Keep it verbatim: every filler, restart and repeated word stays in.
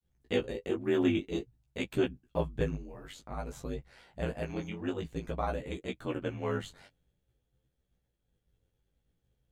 it it really it it could have been worse, honestly. And and when you really think about it, it, it could have been worse.